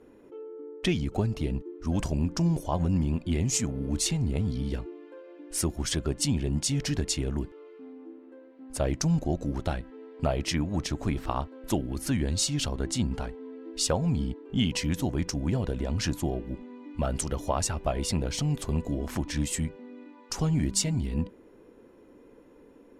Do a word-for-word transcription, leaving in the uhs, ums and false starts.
这一观点如同中华文明延续五千年一样，似乎是个尽人皆知的结论。在中国古代乃至物质匮乏、作物资源稀少的近代，小米一直作为主要的粮食作物，满足着华夏百姓的生存果腹之需，穿越千年，